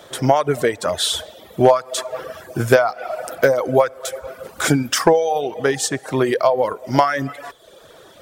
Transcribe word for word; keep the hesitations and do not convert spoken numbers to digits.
to motivate us, what that uh, what control basically our mind.